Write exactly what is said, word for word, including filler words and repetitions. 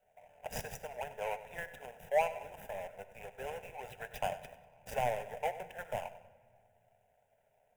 A system window appeared to inform Lu Fan that the ability was retouched. Xiao opened her mouth.